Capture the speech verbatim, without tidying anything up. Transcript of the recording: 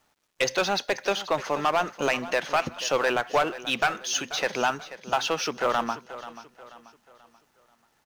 Estos aspectos conformaban la interfaz sobre la cual Ivan Sutherland basó su programa.